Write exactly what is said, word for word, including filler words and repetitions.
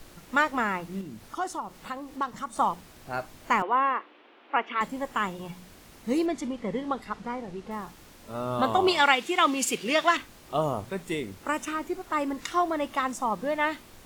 มากมายข้อสอบทั้งบังคับสอบครับแต่ว่าประชาธิปไตยไงเฮ้ยมันจะมีแต่เรื่องบังคับได้เหรอพี่ก้าวมันต้องมีอะไรที่เรามีสิทธิ์เลือกป่ะเออก็จริงประชาธิปไตยมันเข้ามาในการสอบด้วยนะ